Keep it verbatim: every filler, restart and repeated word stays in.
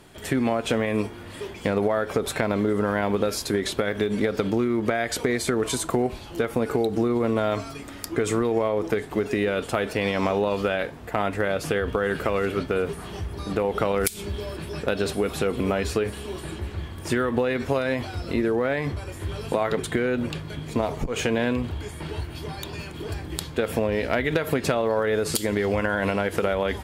too much. I mean, you know, the wire clip's kind of moving around, but that's to be expected. You got the blue backspacer, which is cool, definitely cool. Blue and uh, goes real well with the with the uh, titanium. I love that contrast there, brighter colors with the, the dull colors. That just whips open nicely. Zero blade play either way. Lockup's good. It's not pushing in. Definitely, I can definitely tell already this is going to be a winner and a knife that I like